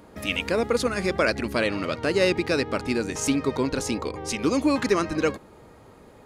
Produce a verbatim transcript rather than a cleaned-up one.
tiene cada personaje para triunfar en una batalla épica de partidas de cinco contra cinco. Sin duda un juego que te mantendrá